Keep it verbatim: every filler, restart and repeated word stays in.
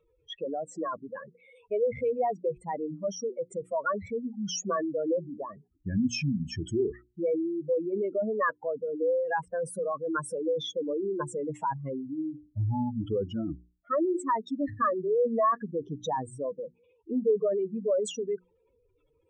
مشکلات نبودن. یعنی خیلی از بهترین هاشون اتفاقا خیلی هوشمندانه بودن. یعنی چی؟ چطور؟ یعنی با یه نگاه نقادانه رفتن سراغ مسائل اجتماعی، مسائل فرهنگی. آها، متوجهم. همین ترکیب خنده و نقده که جذابه. این دوگانگی باعث شده